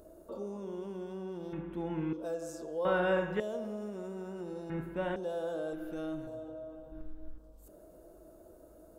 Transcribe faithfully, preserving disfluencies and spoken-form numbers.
كنتم أزواجا ثلاثة